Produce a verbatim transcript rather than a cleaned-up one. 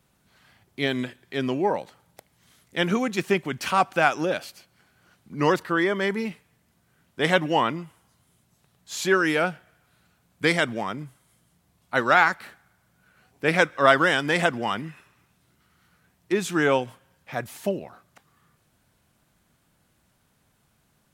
in, in the world. And who would you think would top that list? North Korea, maybe? They had one. Syria, they had one. Iraq, they had, or Iran, they had one. Israel had four.